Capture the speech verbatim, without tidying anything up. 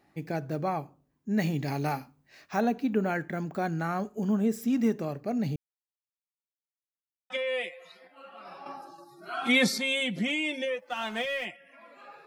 का दबाव नहीं डाला। हालांकि डोनाल्ड ट्रंप का नाम उन्होंने सीधे तौर पर नहीं। किसी भी नेता ने